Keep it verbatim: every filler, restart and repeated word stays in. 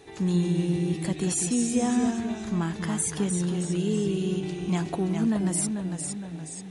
Ny katesizy mahakasika ny hoe ny ankohonana